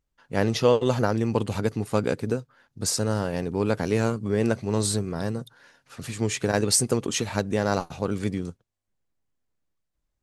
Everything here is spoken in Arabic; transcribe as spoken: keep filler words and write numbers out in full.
يعني ان شاء الله احنا عاملين برضو حاجات مفاجأة كده، بس انا يعني بقول لك عليها بما انك منظم معانا، فمفيش مشكلة عادي، بس انت ما تقولش لحد يعني على حوار الفيديو ده.